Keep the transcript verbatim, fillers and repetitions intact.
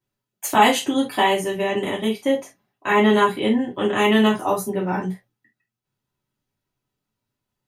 Zwei Stuhlkreise werden errichtet, einer nach innen und einer nach außen gewandt.